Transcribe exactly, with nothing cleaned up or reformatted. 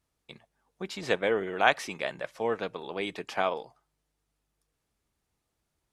which is a very relaxing and affordable way to travel.